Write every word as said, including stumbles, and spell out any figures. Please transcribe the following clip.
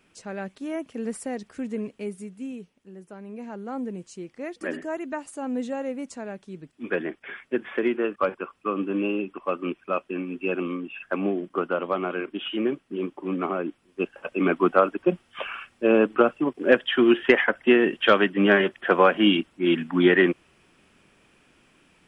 çalakiye ki li ser Kurdên Êzîdî li zanîngeha Londonê çêkir. Tu dikarî behsa mijarê vê çalakî bikî? Belê. Di serî de paytexta Londonê dixwazim silafên gerim hemû godarvanan re bişînin yên ku niha vê saetê me godar dikin. Birastî ev çû sê heftê çavê dinyayê bi tevahî li bûyerên